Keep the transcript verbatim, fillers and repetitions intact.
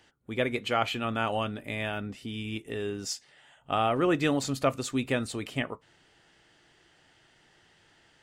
we got to get Josh in on that one, and he is uh, really dealing with some stuff this weekend, so we can't. Re-